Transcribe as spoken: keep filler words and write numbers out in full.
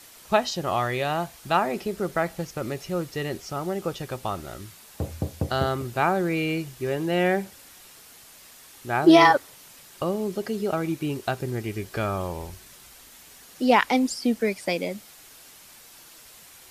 Question, Aria. Valerie came for breakfast, but Mateo didn't, so I'm gonna go check up on them. Um, Valerie, you in there? Valerie? Yep. Oh, look at you already being up and ready to go. Yeah, I'm super excited.